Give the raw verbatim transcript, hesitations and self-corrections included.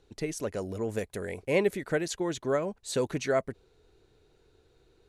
It tastes like a little victory. And if your credit scores grow, so could your opportunity.